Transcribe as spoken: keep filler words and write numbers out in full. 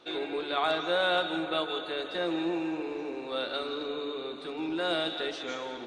العذاب بغتة وأنتم لا تشعرون